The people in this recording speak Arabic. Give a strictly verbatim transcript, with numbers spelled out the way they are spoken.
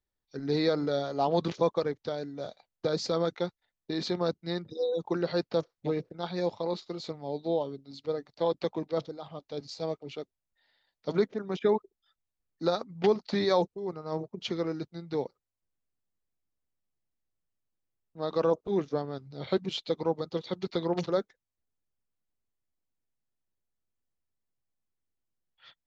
اللي هي ال- العمود الفقري بتاع ال... بتاع السمكة. تقسمها اتنين، تلاقي كل حتة في في ناحية، وخلاص خلص الموضوع بالنسبة لك، تقعد تاكل بقى في اللحمة بتاعت السمك مش أكتر. طب ليك في المشاوي؟ لا، بولتي أو تون، أنا ما باكلش غير الاتنين دول. ما جربتوش بأمان، ما بحبش التجربة. أنت بتحب التجربة في الأكل؟